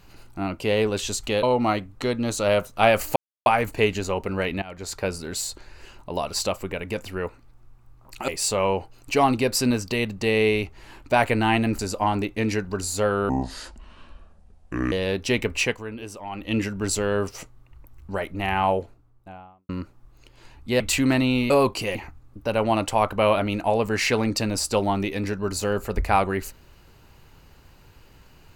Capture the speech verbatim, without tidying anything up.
Okay, let's just get, oh my goodness, I have I have five pages open right now just because there's a lot of stuff we got to get through. Okay, so John Gibson is day-to-day, back in nine innings is on the injured reserve. Uh, Jacob Chychrun is on injured reserve right now. Um, yeah, too many, okay, that I want to talk about. I mean, Oliver Shillington is still on the injured reserve for the Calgary